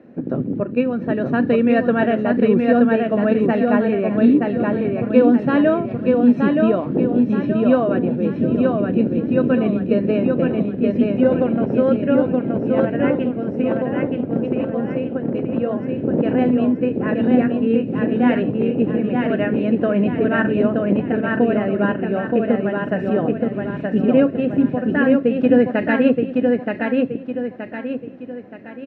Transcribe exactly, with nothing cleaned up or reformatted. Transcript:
¿Por qué Gonzalo Santos? Y me voy a tomar la atribución de como eres alcalde de aquí. ¿Por qué Gonzalo? Porque Gonzalo insistió varias veces, insistió con el intendente, insistió con nosotros, con nosotros. La verdad que el consejo, este consejo entendió que realmente había que generar este mejoramiento en este barrio, en esta mejora de barrio, esta urbanización. Y creo que es importante, quiero destacar este, quiero destacar este, quiero destacar este, quiero destacar este.